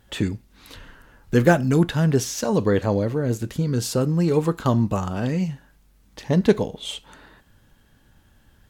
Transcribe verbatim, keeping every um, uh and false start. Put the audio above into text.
two. They've got no time to celebrate, however, as the team is suddenly overcome by tentacles.